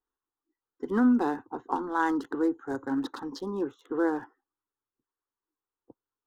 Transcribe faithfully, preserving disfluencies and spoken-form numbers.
The number of online degree programs continues to grow.